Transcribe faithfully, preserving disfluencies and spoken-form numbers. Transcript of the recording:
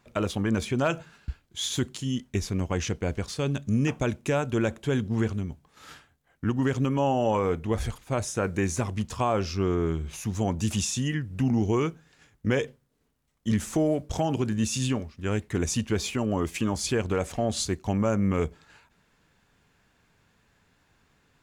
à l'Assemblée nationale, ce qui, et ça n'aura échappé à personne, n'est pas le cas de l'actuel gouvernement. Le gouvernement euh, doit faire face à des arbitrages euh, souvent difficiles, douloureux, mais il faut prendre des décisions. Je dirais que la situation euh, financière de la France est quand même... Euh,